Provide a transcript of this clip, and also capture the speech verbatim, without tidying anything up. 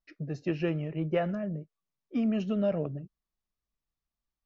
к достижению региональной и международной